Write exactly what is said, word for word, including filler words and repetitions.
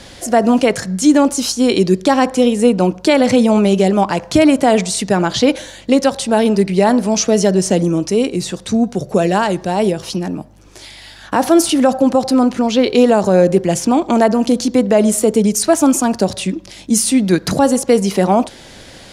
va donc être d'identifier et de caractériser dans quel rayon, mais également à quel étage du supermarché, les tortues marines de Guyane vont choisir de s'alimenter, et surtout pourquoi là et pas ailleurs finalement. Afin de suivre leur comportement de plongée et leur euh, déplacement, on a donc équipé de balises satellites soixante-cinq tortues, issues de trois espèces différentes.